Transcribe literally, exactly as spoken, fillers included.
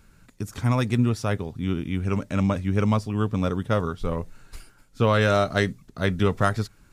it's kind of like getting into a cycle. You you hit a, and a you hit a muscle group and let it recover. So so I uh, I I do a practice